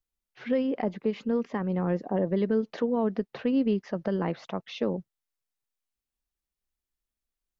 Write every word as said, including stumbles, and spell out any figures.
Free educational seminars are available throughout the three weeks of the livestock show.